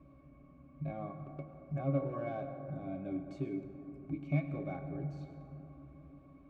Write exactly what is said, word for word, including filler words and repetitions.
Now, now that we're at uh, node two, we can't go backwards.